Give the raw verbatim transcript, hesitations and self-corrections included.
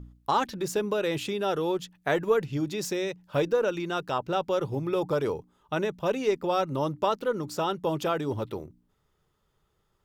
આઠ ડિસેમ્બર એંશીના રોજ, એડવર્ડ હ્યુજીસે હૈદર અલીના કાફલા પર હુમલો કર્યો અને ફરી એકવાર નોંધપાત્ર નુકસાન પહોંચાડ્યું હતું.